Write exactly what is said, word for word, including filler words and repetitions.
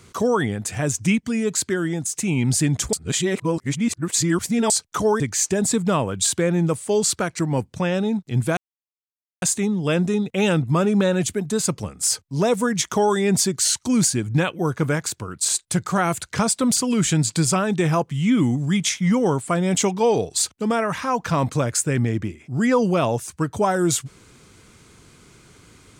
Corient has deeply experienced teams in Corient extensive knowledge spanning the full spectrum of planning, investing, lending, and money management disciplines. Leverage Corient's exclusive network of experts to craft custom solutions designed to help you reach your financial goals, no matter how complex they may be. Real wealth requires